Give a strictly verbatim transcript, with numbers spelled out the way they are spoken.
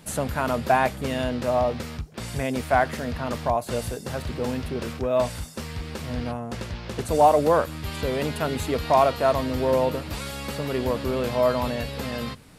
some kind of back-end uh, manufacturing kind of process that has to go into it as well. And uh, it's a lot of work. So anytime you see a product out on the world, somebody worked really hard on it, and